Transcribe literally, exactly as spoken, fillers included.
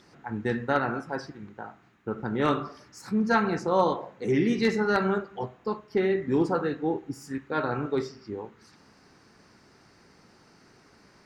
안 된다라는 사실입니다. 그렇다면 삼 장에서 엘리 제사장은 어떻게 묘사되고 있을까라는 것이지요.